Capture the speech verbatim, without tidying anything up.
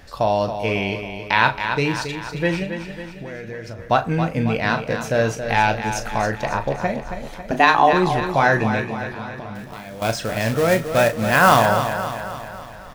called a app-based provision, where there's a button in the app that says add this card to Apple Pay, but that always required an app on iOS or Android, but now